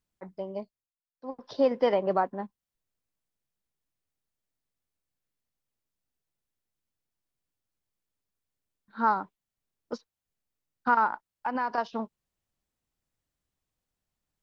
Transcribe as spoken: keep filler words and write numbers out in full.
काट देंगे तो वो खेलते रहेंगे बाद में। हाँ उस हाँ, अनाथ आश्रम।